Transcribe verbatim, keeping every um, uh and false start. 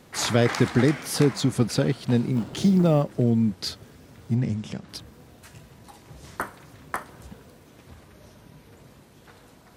Zweite Plätze zu verzeichnen in China und in England.